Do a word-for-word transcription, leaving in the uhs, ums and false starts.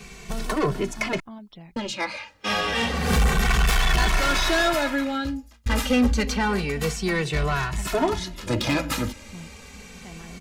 Oh, it's kind of object. Not sure. That's our show, everyone. I came to tell you this year is your last. What? They can't.